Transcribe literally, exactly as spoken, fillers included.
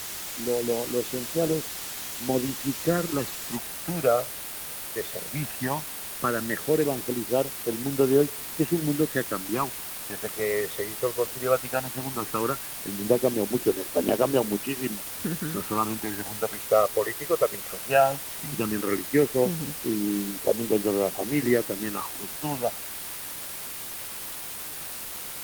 lo, lo, lo esencial es modificar la estructura de servicio para mejor evangelizar el mundo de hoy, que es un mundo que ha cambiado. Desde que se hizo el Concilio Vaticano segundo hasta ahora, el mundo ha cambiado mucho. En España ha cambiado muchísimo. Uh-huh. No solamente desde el punto de vista político, también social, y también religioso, uh-huh. y también dentro de la familia, también la juventud.